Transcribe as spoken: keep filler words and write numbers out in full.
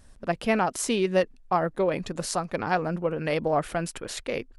but I cannot see that our going to the sunken island would enable our friends to escape.